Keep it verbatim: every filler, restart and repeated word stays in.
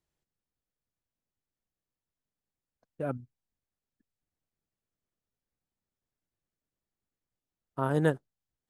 Ya aynen.